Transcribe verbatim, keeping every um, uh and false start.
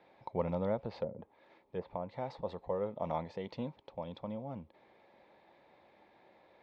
What another episode. This podcast was recorded on August eighteenth, twenty twenty-one.